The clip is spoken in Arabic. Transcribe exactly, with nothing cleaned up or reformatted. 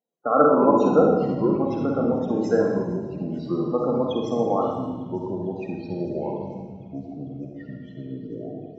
تعرف الماتش ده؟ الماتش ده كان ماتش وسام. فاكر ماتش وسام ابو علي؟